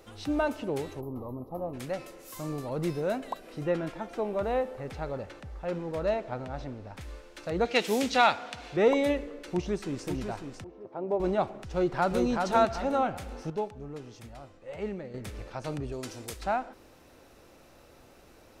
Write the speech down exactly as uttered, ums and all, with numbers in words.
십만 킬로미터 조금 넘은 차량인데 전국 어디든 비대면 탁송거래, 대차거래, 할부거래 가능하십니다. 자, 이렇게 좋은 차 매일 보실 수 있습니다. 보실 수 있습니다. 방법은요, 저희 다둥이차 다둥이, 채널 다둥이. 구독 눌러주시면 매일매일 이렇게 가성비 좋은 중고차